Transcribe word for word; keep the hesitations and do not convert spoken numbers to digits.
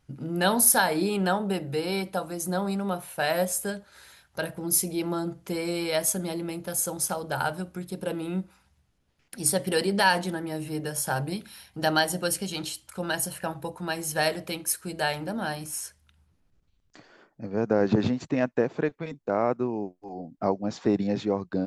não sair, não beber, talvez não ir numa festa para conseguir manter essa minha alimentação saudável, porque para mim isso é prioridade na minha vida, sabe? Ainda mais depois que a gente começa a ficar um pouco mais velho, tem que se cuidar ainda mais. É verdade. A gente tem até frequentado algumas feirinhas de orgânicos